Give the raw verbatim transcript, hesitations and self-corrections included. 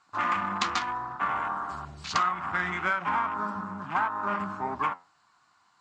Something that happened, happened for the